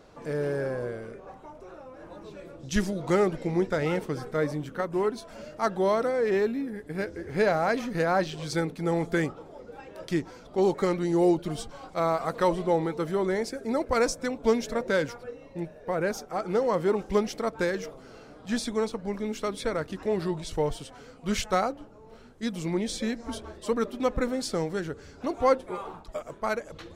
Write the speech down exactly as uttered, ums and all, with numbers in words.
é, divulgando com muita ênfase tais indicadores, agora ele re, reage, reage dizendo que não tem, que colocando em outros a, a causa do aumento da violência, e não parece ter um plano estratégico. Parece não haver um plano estratégico de segurança pública no estado do Ceará, que conjugue esforços do Estado e dos municípios, sobretudo na prevenção. Veja, não pode...